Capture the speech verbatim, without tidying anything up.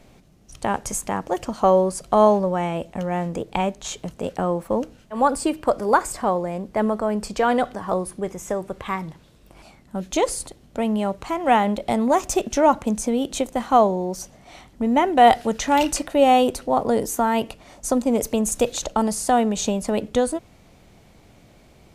Start to stab little holes all the way around the edge of the oval. And once you've put the last hole in, then we're going to join up the holes with a silver pen. Now just bring your pen round and let it drop into each of the holes. Remember, we're trying to create what looks like something that's been stitched on a sewing machine, so it doesn't